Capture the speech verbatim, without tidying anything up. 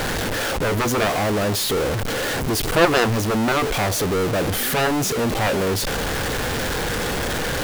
or visit our online store. This program has been made possible by the friends and partners